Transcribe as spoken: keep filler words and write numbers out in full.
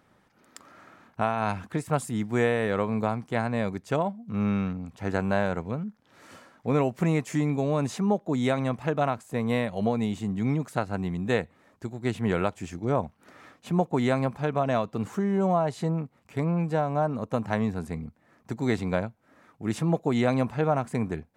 아, 크리스마스 이브에 여러분과 함께 하네요. 그쵸? 음, 잘 잤나요, 여러분? 오늘 오프닝의 주인공은 신목고 이 학년 팔 반 학생의 어머니이신 육육사사님인데 듣고 계시면 연락 주시고요. 신목고 이 학년 팔 반의 어떤 훌륭하신 굉장한 어떤 담임 선생님 듣고 계신가요? 우리 신목고 이 학년 팔 반 학생들